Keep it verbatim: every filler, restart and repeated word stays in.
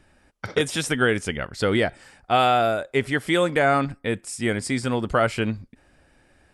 It's just the greatest thing ever. So yeah, uh, if you're feeling down, it's, you know, seasonal depression.